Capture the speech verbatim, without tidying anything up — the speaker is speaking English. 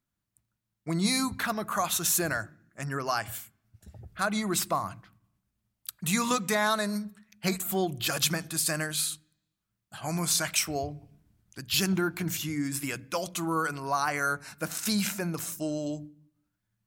When you come across a sinner in your life, how do you respond? Do you look down in hateful judgment to sinners, the homosexual, the gender confused, the adulterer and liar, the thief and the fool?